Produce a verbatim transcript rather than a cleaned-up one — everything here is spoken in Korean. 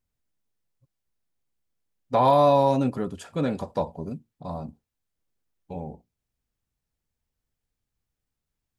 나는 그래도 최근엔 갔다 왔거든. 아, 어,